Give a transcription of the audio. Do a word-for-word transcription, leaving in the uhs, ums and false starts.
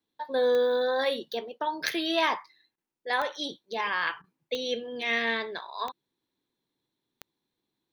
เลยแกไม่ต้องเครียดแล้วอีกอย่างทีมงานเนาะ